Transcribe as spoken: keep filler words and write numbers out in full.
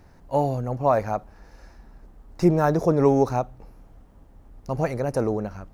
โอ้น้องพลอยครับทีมงานทุกคนรู้ครับน้องพลอยเองก็น่าจะรู้นะครับ